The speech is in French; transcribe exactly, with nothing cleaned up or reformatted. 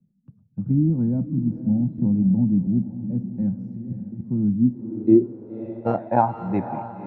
Rires et applaudissements sur les bancs des groupes S R C, écologistes et A R D P.